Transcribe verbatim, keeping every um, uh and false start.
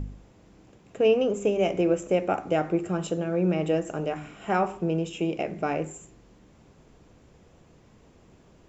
clinics said that they will step up their precautionary measures on their Health Ministry advice